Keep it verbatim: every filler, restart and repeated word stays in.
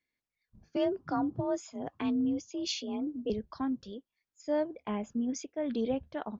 Film composer and musician Bill Conti served as musical director of